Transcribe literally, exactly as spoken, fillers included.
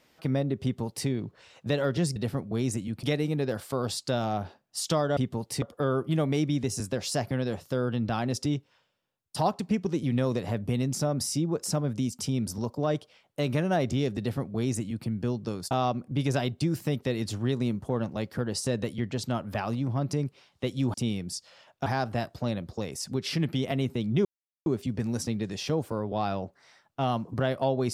recommended people too that are just different ways that you can getting into their first uh, startup people too, or, you know, maybe this is their second or their third in Dynasty. Talk to people that you know that have been in some, see what some of these teams look like, and get an idea of the different ways that you can build those. Um, because I do think that it's really important, like Curtis said, that you're just not value hunting, that you teams have that plan in place, which shouldn't be anything new if you've been listening to the show for a while. Um, but I always